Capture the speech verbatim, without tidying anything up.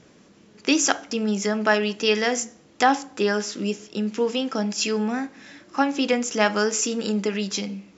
this optimism by retailers dovetails with improving consumer confidence levels seen in the region